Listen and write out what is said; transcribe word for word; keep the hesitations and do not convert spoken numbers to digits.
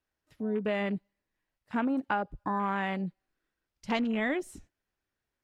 Ruben coming up on ten years.